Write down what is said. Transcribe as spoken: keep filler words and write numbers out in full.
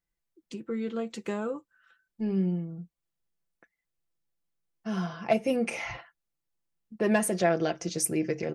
deeper you'd like to go? Hmm. Oh, I think the message I would love to just leave with your